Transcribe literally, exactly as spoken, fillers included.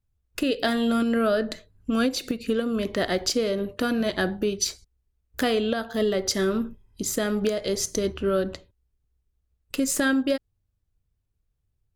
Ki Alnon Road, ng'wec pi kilomita acel tonne abic ka iloke lacam i Sambia Estate Road. Ki Sambia